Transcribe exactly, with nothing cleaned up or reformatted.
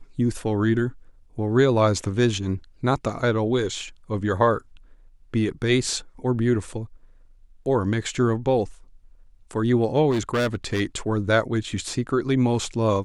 youthful reader, will realize the vision, not the idle wish, of your heart, be it base or beautiful, or a mixture of both. For you will always gravitate toward that which you secretly most love,